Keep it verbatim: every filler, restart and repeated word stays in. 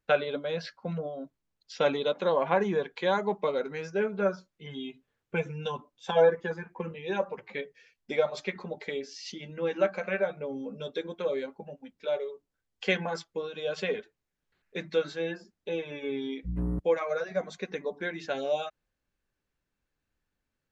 Salirme es como salir a trabajar y ver qué hago, pagar mis deudas y pues no saber qué hacer con mi vida, porque digamos que como que si no es la carrera, no, no tengo todavía como muy claro qué más podría hacer. Entonces, eh, por ahora digamos que tengo priorizada